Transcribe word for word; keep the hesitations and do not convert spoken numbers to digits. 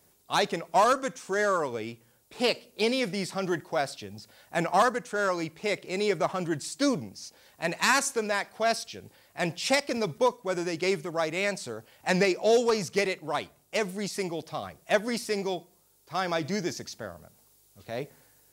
I can arbitrarily pick any of these hundred questions and arbitrarily pick any of the hundred students and ask them that question and check in the book whether they gave the right answer, and they always get it right every single time, every single time I do this experiment. Okay?